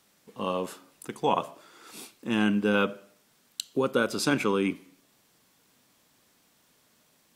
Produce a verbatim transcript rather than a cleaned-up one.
of the cloth. And uh, what that's essentially